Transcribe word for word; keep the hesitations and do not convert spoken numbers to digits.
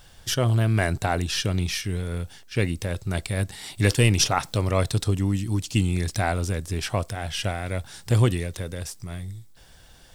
hanem mentálisan is segített neked, illetve én is láttam rajtad, hogy úgy, úgy kinyíltál az edzés hatására. Te hogy élted ezt meg?